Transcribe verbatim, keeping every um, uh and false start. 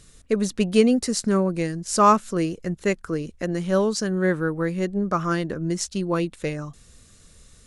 It was beginning to snow again, softly and thickly, and the hills and river were hidden behind a misty white veil.